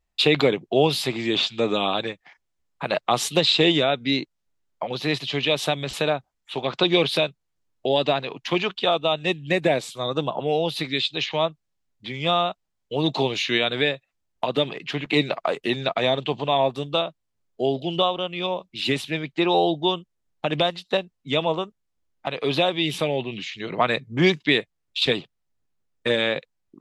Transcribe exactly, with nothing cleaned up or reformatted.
Şey garip, on sekiz yaşında daha, hani hani aslında şey ya, bir on sekiz yaşında çocuğa sen mesela sokakta görsen, o ada hani çocuk ya da ne ne dersin, anladın mı? Ama on sekiz yaşında şu an dünya onu konuşuyor yani. Ve adam, çocuk elini, elini ayağını topuna aldığında olgun davranıyor. Jest mimikleri olgun. Hani ben cidden Yamal'ın hani özel bir insan olduğunu düşünüyorum. Hani büyük bir şey, e,